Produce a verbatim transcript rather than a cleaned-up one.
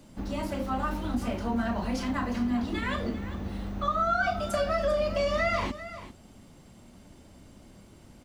เกียร์เซฟอร่าฝรั่งเศสโทรมาบอกให้ฉันไปทำงานที่นั่นโอ้ยดีใจมากเลยแก